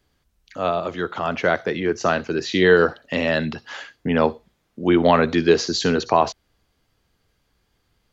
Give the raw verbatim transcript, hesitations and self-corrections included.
uh, of your contract that you had signed for this year. And, you know, we want to do this as soon as possible.